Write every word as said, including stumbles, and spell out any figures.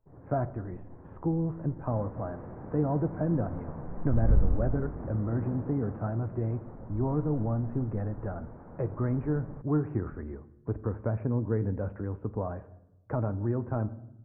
Factories, schools, and power plants, they all depend on you. No matter the weather, emergency, or time of day, you're the ones who get it done. At Grainger, we're here for you with professional-grade industrial supplies. Count on real-time